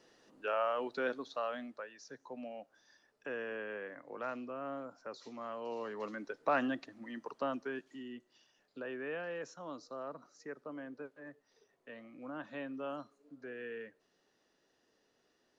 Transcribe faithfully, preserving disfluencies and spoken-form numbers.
Ya ustedes lo saben, países como eh, Holanda, se ha sumado igualmente España, que es muy importante, y la idea es avanzar ciertamente en una agenda de